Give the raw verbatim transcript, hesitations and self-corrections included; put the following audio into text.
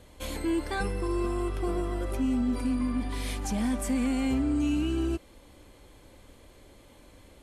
当湖泊点点加在你